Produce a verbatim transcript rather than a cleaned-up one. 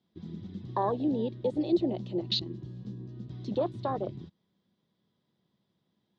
All you need is an internet connection. To get started,